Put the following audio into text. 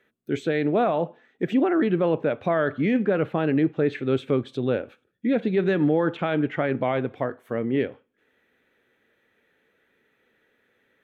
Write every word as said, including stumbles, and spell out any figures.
They're saying, well, if you want to redevelop that park, you've got to find a new place for those folks to live. You have to give them more time to try and buy the park from you.